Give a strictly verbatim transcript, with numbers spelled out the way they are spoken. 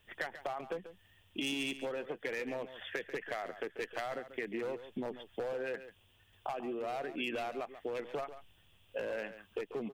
desgastante, y por eso queremos festejar, festejar que Dios nos puede ayudar y dar la fuerza eh, de cumplir